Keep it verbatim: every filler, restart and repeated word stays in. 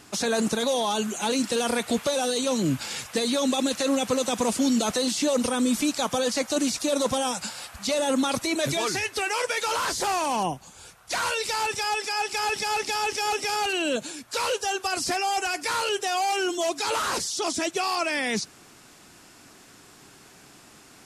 Se la entregó al, al Inter, la recupera De Jong. De Jong va a meter una pelota profunda. Atención, ramifica para el sector izquierdo para Gerard Martín. Metió el, el centro, enorme golazo. ¡Gol, gol, gol, gol, gol, gol, gol, gol! ¡Gol del Barcelona! ¡Gol de Olmo! ¡Golazo, señores!